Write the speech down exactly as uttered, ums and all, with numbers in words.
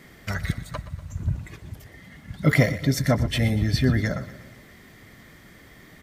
Back. Okay, just a couple changes. Here we go.